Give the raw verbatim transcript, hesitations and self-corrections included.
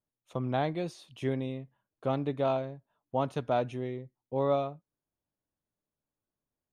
From Nagas, Juni, Gundagai, Wantabadri, Ora.